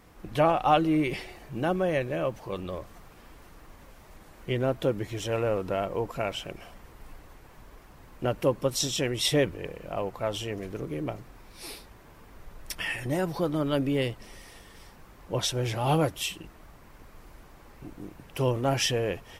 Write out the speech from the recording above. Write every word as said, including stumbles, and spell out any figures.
Da, ali nama je neophodno, i na to bih želeo da ukažem, na to podsjećam i sebe, a ukazujem i drugima, neophodno nam je osvežavati to naše